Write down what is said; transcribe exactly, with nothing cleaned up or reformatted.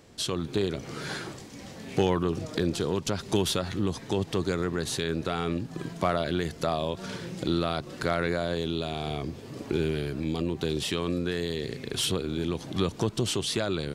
Soltera, por, entre otras cosas, los costos que representan para el Estado la carga de la eh, manutención de, de, los, de los costos sociales.